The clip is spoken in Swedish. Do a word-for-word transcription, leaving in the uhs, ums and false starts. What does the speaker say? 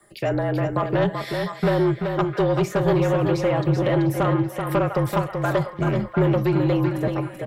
kvällen eller en partner. Men, men då vissa tidningar valde att säga att hon bodde ensam för att de fattade. Men de ville inte fatta.